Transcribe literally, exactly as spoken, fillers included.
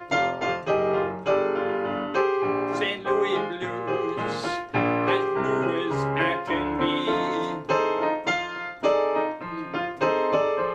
Saint Louis blues, as blue as I can be.